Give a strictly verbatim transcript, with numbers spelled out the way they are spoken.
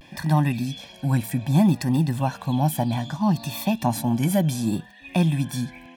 dans le lit, où elle fut bien étonnée de voir comment sa mère grand était faite en son déshabillé. Elle lui dit